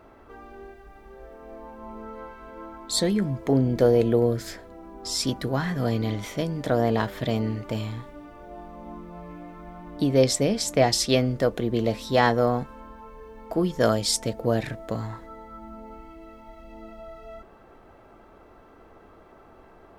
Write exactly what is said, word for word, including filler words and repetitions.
Soy un punto de luz situado en el centro de la frente. Y desde este asiento privilegiado cuido este cuerpo.